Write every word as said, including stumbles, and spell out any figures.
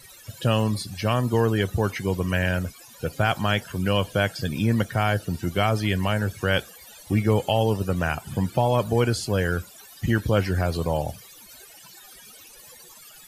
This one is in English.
Tones, John Gorley of Portugal the Man, the Fat Mike from NoFX, and Ian Mackay from Fugazi and Minor Threat. We go all over the map. From Fall Out Boy to Slayer, Peer Pleasure has it all.